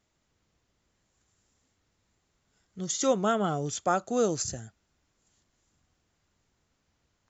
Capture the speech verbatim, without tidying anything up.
ну все мама успокоился